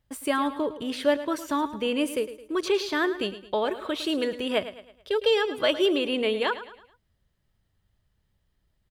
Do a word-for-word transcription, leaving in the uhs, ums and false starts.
समस्याओं को ईश्वर को सौंप देने से मुझे शांति और खुशी मिलती है, क्योंकि अब वही मेरी नैया